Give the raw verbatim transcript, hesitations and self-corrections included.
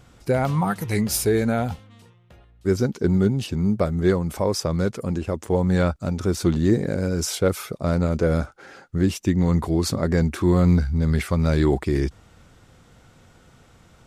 der Marketing-Szene. Wir sind in München beim W und V Summit und ich habe vor mir André Soulier. Er ist Chef einer der wichtigen und großen Agenturen, nämlich von Naoki.